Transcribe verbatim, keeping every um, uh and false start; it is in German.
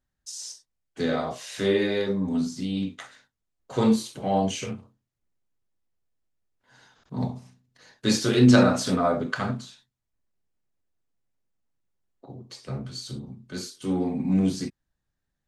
Der Film, Musik, Kunstbranche. Oh. Bist du international bekannt? Gut, dann bist du, bist du Musiker.